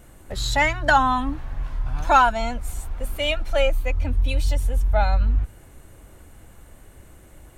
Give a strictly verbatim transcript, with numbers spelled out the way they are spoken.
Shandong uh-huh. province, the same place that Confucius is from.